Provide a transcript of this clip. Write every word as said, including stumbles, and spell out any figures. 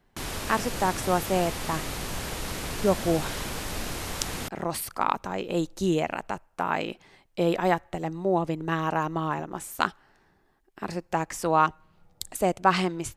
Ärsyttääkö sua se, että joku roskaa tai ei kierrätä tai ei ajattele muovin määrää maailmassa? Ärsyttääkö sua se, että vähemmistö